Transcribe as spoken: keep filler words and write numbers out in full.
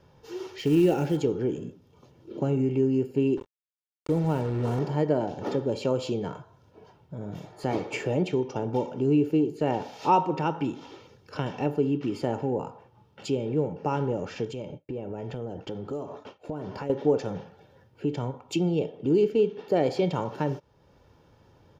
十一月二十九日，关于刘亦菲更换原胎的这个消息呢，嗯，在全球传播。刘亦菲在阿布扎比看 F 一 比赛后啊，仅用八秒时间便完成了整个换胎过程，非常惊艳。刘亦菲在现场看